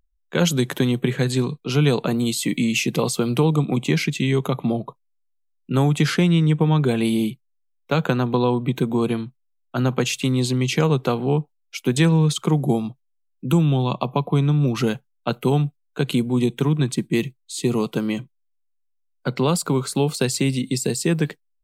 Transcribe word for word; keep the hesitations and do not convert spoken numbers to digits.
Каждый, кто не приходил, жалел Анисию и считал своим долгом утешить ее как мог. Но утешения не помогали ей. Так она была убита горем. Она почти не замечала того, что делалось кругом. Думала о покойном муже, о том, как ей будет трудно теперь с сиротами. От ласковых слов соседей и соседок